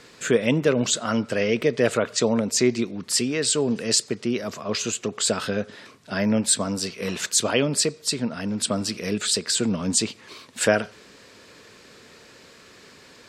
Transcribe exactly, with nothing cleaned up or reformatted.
für Änderungsanträge der Fraktionen C D U, C S U und S P D auf Ausschussdrucksache einundzwanzig elf zweiundsiebzig und einundzwanzig elf sechsundneunzig ver